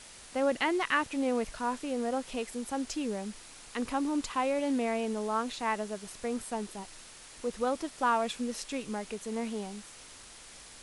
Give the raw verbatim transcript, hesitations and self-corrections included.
They would end the afternoon with coffee and little cakes in some tea room, and come home tired and merry in the long shadows of the spring sunset, with wilted flowers from the street markets in their hands.